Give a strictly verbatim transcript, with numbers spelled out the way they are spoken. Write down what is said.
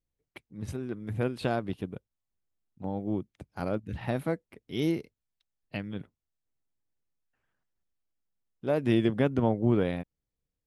مثال مثال شعبي كده موجود على قد لحافك، ايه اعمله. لا دي دي بجد موجودة يعني.